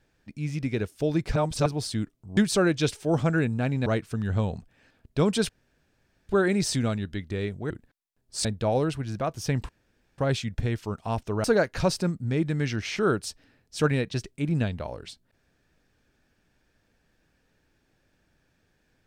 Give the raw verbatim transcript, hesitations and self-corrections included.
Easy to get a fully customizable suit. Suits start at just four hundred ninety-nine dollars right from your home. Don't just wear any suit on your big day. Wear nine dollars, which is about the same price you'd pay for an off-the-rack. Also got custom made-to-measure shirts starting at just eighty-nine dollars.